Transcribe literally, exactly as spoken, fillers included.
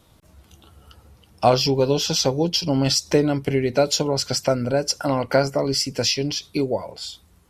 Els jugadors asseguts només tenen prioritat sobre els que estan drets en el cas de licitacions iguals.